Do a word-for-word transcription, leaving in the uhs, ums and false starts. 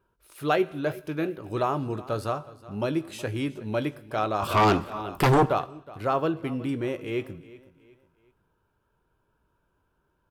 flight lieutenant Ghulam Murtaza ملک شہید ملک کالا خان کہوٹہ راولپنڈی میں ایک